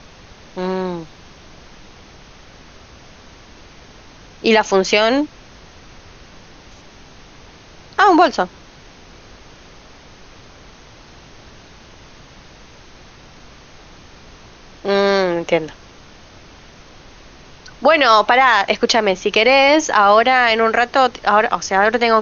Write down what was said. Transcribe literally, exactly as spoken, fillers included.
Mm. ¿Y la función? Ah, un bolso. Mm, entiendo. Bueno, pará, escúchame, si querés, ahora en un rato, ahora, o sea, ahora tengo